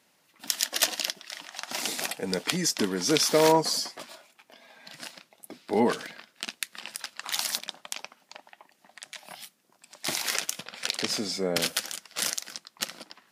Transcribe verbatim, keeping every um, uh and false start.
And the piece de resistance, the board. This is uh,